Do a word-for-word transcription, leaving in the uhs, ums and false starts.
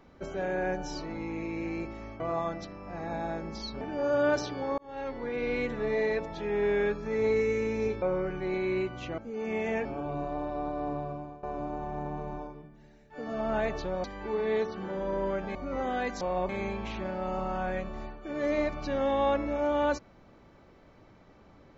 and see, front and send us while we live to thee, holy Child in all. Light up with morning, light of shine, lift on us.